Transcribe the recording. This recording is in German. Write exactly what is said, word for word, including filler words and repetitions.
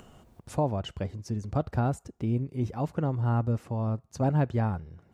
Vorwort sprechen zu diesem Podcast, den ich aufgenommen habe vor zweieinhalb Jahren.